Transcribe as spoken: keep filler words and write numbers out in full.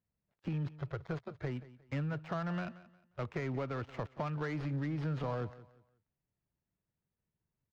teams to participate in the tournament, okay, whether it's for fundraising reasons or